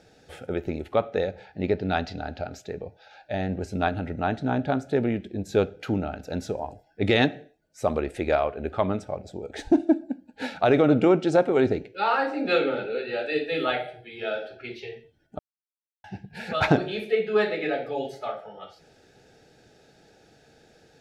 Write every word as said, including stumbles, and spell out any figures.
everything you've got there, and you get the ninety-nine times table. And with the nine hundred ninety-nine times table, you insert two nines, and so on. Again, somebody figure out in the comments how this works. Are they going to do it, Giuseppe? What do you think? Uh, I think they're going to do it, yeah. They, they like to be uh, to pitch in. But if they do it, they get a gold star from us.